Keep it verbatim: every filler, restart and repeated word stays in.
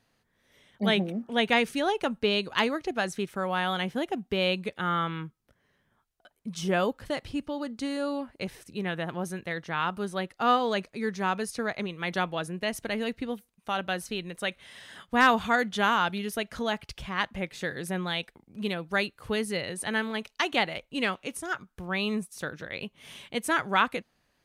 Like, mm-hmm. like I feel like a big, I worked at BuzzFeed for a while, and I feel like a big um, joke that people would do if, you know, that wasn't their job was like, oh, like your job is to write. I mean, my job wasn't this, but I feel like people thought of BuzzFeed and it's like, wow, hard job. You just like collect cat pictures and like, you know, write quizzes. And I'm like, I get it. You know, it's not brain surgery. It's not rocket